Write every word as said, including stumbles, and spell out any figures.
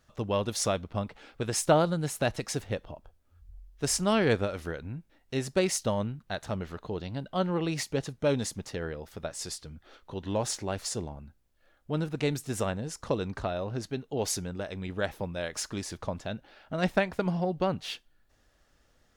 the world of cyberpunk with the style and aesthetics of hip-hop. The scenario that I've written is based on, at time of recording, an unreleased bit of bonus material for that system called Lost Life Salon. One of the game's designers, Colin Kyle, has been awesome in letting me ref on their exclusive content, and I thank them a whole bunch.